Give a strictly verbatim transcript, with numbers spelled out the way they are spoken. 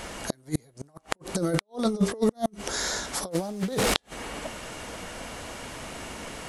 and we have not put them at all in the program for one bit.